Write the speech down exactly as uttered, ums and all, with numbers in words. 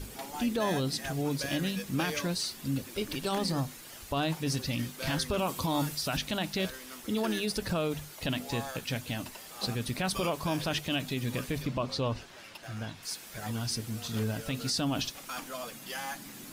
fifty dollars towards any mattress. You can get fifty dollars off by visiting casper.com slash connected, and you want to use the code connected at checkout. So go to casper.com slash connected, you'll get fifty bucks off, and that's very nice of them to do that. Thank you so much. Hydraulic jack.